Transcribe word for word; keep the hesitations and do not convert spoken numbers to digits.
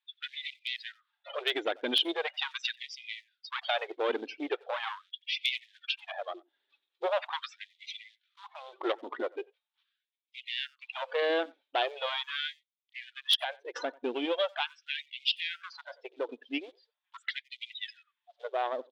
Und wie gesagt, wenn das Schmiede liegt hier ein bisschen riesig, zwei kleine Gebäude mit Schmiedefeuer und Schmiedehämmern. Worauf kommt es eigentlich? Glockenklöppel. Die Glocke beim Läuten, wenn ich ganz exakt berühre, ganz leicht hinstelle, sodass die Glocke klingt. Das klingt nämlich wunderbar auf